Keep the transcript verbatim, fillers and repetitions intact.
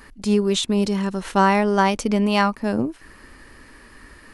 Do you wish me to have a fire lighted in the alcove?